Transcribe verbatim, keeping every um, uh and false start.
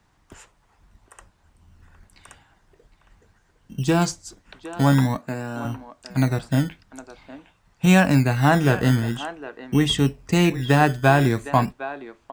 Just one more uh, another thing. Here in the handler image, we should take that value from